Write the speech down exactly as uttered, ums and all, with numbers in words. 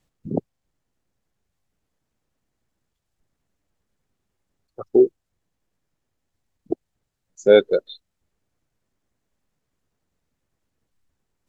أخوه. ساتر.